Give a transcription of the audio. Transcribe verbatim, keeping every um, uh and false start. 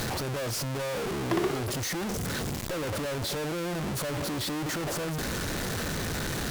Tabi aslında ölçüşü, evet yani çevrenin farklı şeyi çok fazla.